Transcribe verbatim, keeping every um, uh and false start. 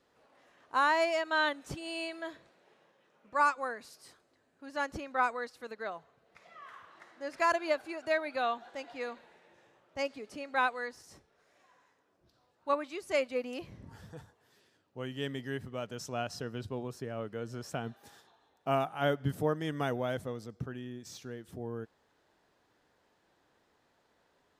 I am on Team Bratwurst. Who's on Team Bratwurst for the grill? There's got to be a few. There we go. Thank you. Thank you, Team Bratwurst. What would you say, J D? Well, you gave me grief about this last service, but we'll see how it goes this time. Uh, I, before me and my wife, I was a pretty straightforward